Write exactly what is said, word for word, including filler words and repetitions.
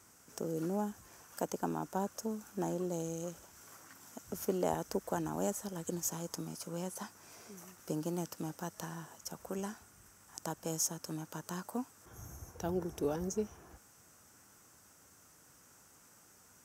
kutuinua katika mapato na ile vile hatukuwa naweza, lakini sasa tumejiweza. Mm. Pengine tumepata chakula, hata pesa tumepatako. Tangu tuanze